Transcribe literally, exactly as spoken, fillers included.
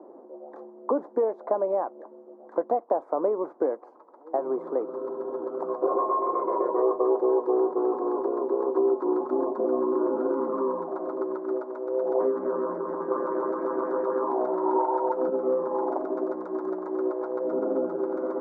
Good spirits coming out. Protect us from evil spirits as we sleep.